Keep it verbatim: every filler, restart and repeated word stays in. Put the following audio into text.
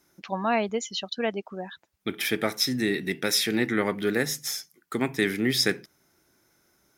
Pour moi, aider, c'est surtout la découverte. Donc tu fais partie des, des passionnés de l'Europe de l'Est. Comment t'es venue cette